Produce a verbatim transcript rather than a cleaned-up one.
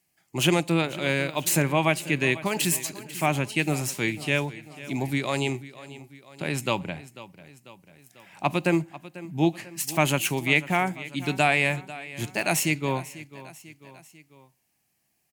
Możemy to e, obserwować, kiedy kończy stwarzać jedno ze swoich dzieł i mówi o nim, to jest dobre. A potem Bóg stwarza człowieka i dodaje, że teraz jego